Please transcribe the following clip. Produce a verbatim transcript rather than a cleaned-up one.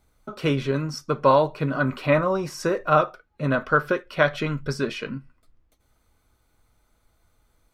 On occasions, the ball can uncannily sit up in a perfect catching position.